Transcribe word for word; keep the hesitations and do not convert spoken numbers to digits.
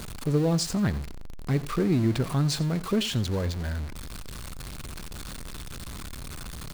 For the last time, I pray you to answer my questions, wise man.